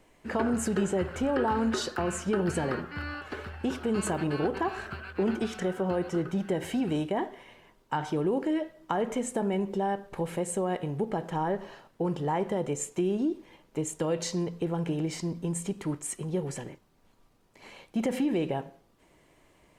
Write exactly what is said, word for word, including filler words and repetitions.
Willkommen zu dieser Theo-Lounge aus Jerusalem. Ich bin Sabine Rothach und ich treffe heute Dieter Viehweger, Archäologe, Alttestamentler, Professor in Wuppertal und Leiter des D E I, des Deutschen Evangelischen Instituts in Jerusalem. Dieter Viehweger,